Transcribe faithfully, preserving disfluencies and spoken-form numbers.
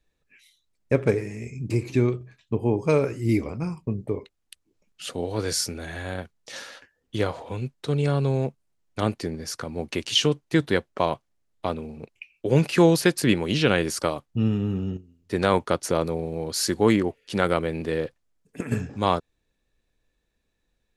やっぱり劇場の方がいいわな、本当。そうですね。いや、本当にあの、なんていうんですか、もう劇場っていうとやっぱ、あの、音響設備もいいじゃないですか。うん。で、なおかつ、あの、すごい大きな画面で、まあ、